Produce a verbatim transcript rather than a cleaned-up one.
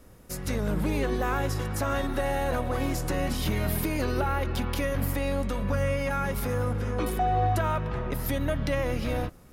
Still I realize the time that I wasted here. Feel like you can feel the way I feel. I'm f***ed up if you're not there yet.